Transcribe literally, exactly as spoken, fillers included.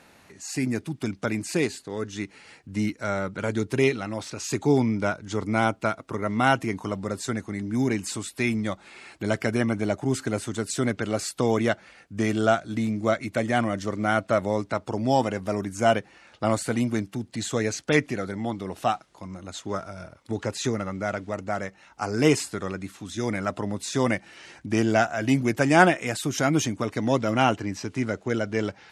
segna tutto il palinsesto oggi di uh, Radio tre, la nostra seconda giornata programmatica in collaborazione con il Miure, il sostegno dell'Accademia della Crusca e l'Associazione per la Storia della Lingua Italiana, una giornata volta a promuovere e valorizzare la nostra lingua in tutti i suoi aspetti. Radio del Mondo lo fa con la sua uh, vocazione ad andare a guardare all'estero la diffusione e la promozione della lingua italiana, e associandoci in qualche modo a un'altra iniziativa, quella del